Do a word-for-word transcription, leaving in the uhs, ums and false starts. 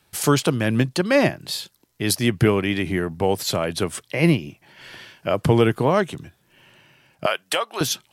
First Amendment demands is the ability to hear both sides of any uh, political argument. Uh, Douglas